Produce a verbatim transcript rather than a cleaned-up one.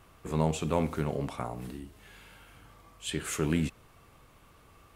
van Amsterdam kunnen omgaan, die zich verliezen.